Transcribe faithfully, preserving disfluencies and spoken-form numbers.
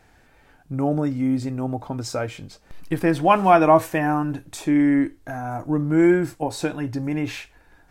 normally use in normal conversations. If there's one way that I've found to uh, remove or certainly diminish